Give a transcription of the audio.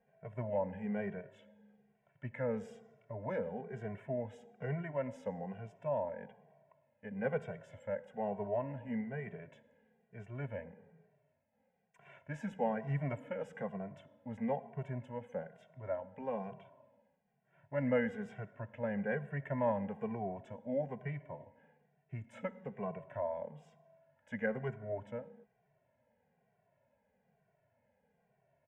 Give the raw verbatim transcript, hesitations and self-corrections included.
of the one who made it, because a will is in force only when someone has died. It never takes effect while the one who made it is living. This is why even the first covenant was not put into effect without blood. When Moses had proclaimed every command of the law to all the people, he took the blood of calves, together with water,